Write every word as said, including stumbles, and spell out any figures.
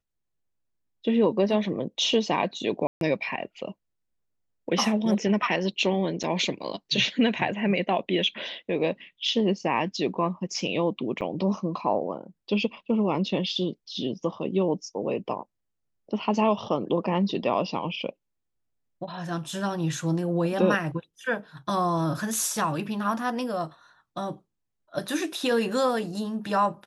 就是有个叫什么赤霞橘光那个牌子，我一下哦，忘记那牌子中文叫什么了。就是那牌子还没倒闭的时候，有个赤霞橘光和晴柚独钟都很好闻，就是就是完全是橘子和柚子的味道。就他家有很多柑橘调香水。我好像知道你说那个，我也对，买过，就是呃很小一瓶，然后它那个呃呃就是贴了一个音比较